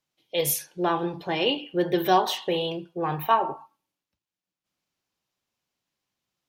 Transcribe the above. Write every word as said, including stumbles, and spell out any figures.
is Lawn Play, with the Welsh being Lawn Fawl.